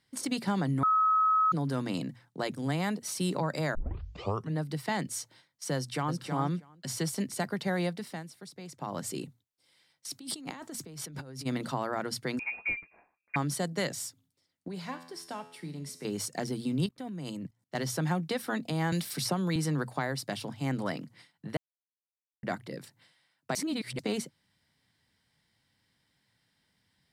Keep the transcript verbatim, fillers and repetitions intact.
to become a national domain like land, sea, or air. Department of Defense, says John Plum, Assistant Secretary of Defense for Space Policy. Speaking at the Space Symposium in Colorado Springs, Plum said this: "We have to stop treating space as a unique domain that is somehow different and, for some reason, requires special handling. That's productive. By space